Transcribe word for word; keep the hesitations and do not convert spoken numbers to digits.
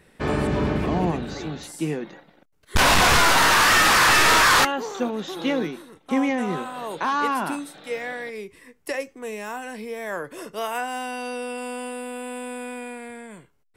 Oh, I'm so scared. That's so scary. Get me out of here. Ah! It's too scary. Take me out of here. Ah!